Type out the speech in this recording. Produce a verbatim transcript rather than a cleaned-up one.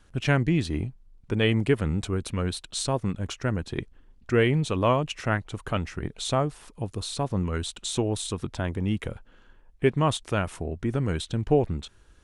The Chambezi, the name given to its most southern extremity, drains a large tract of country south of the southernmost source of the Tanganyika. It must therefore be the most important.